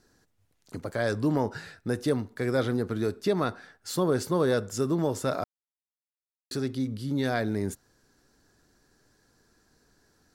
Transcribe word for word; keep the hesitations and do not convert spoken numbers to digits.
И пока я думал над тем, когда же мне придет тема, снова и снова я задумался о все-таки гениальной инструменте.